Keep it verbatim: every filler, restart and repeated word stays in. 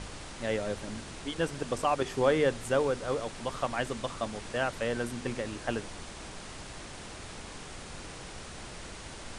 ايوه ايوه فاهم. في ناس بتبقى صعب شويه تزود قوي او تضخم، عايزه تضخم وبتاع، فهي لازم تلجأ للحاله دي.